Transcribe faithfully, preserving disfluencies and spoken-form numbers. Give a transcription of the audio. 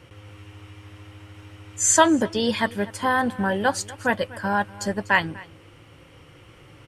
Somebody had returned my lost credit card to the bank.